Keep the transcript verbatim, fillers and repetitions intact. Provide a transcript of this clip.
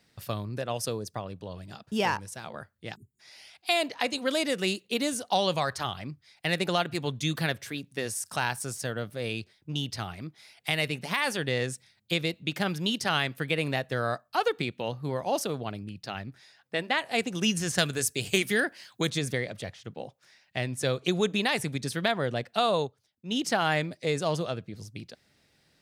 a phone that also is probably blowing up yeah. during this hour. Yeah. And I think relatedly, it is all of our time. And I think a lot of people do kind of treat this class as sort of a me time. And I think the hazard is if it becomes me time, forgetting that there are other people who are also wanting me time, then that I think leads to some of this behavior, which is very objectionable. And so it would be nice if we just remembered like, oh, me time is also other people's me time.